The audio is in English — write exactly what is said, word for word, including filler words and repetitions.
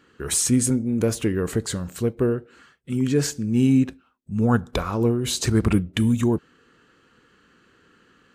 You're a seasoned investor, you're a fixer and flipper, and you just need more dollars to be able to do your